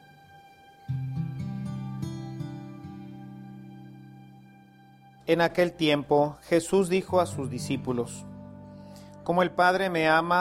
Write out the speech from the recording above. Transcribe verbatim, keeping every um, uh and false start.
En aquel tiempo, Jesús dijo a sus discípulos: Como el Padre me ama,